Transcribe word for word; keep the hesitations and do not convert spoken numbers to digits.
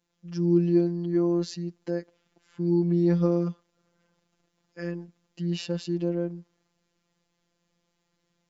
Julian Yeo See Teck Foo Mee Har and T Sasitharan